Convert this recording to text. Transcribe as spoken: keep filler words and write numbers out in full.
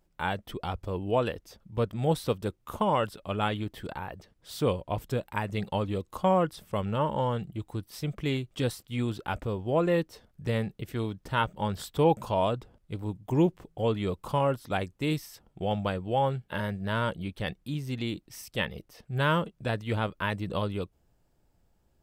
add to Apple Wallet, but most of the cards allow you to add. So after adding all your cards, from now on, you could simply just use Apple Wallet. Then if you tap on Store Card, it will group all your cards like this, one by one, and now you can easily scan it. Now that you have added all your